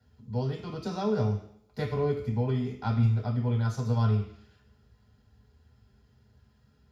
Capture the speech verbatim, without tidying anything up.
Bol niekto, kto ťa zaujal? Tie projekty boli, aby, aby boli nasadzovaní